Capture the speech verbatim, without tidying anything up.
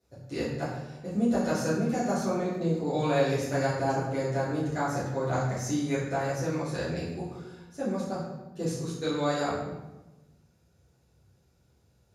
Että, että mitä tässä, mikä tässä on nyt niin kuin oleellista ja tärkeää, mitkä asiat voidaan ehkä siirtää ja semmoiseen, niin kuin, semmoista keskustelua ja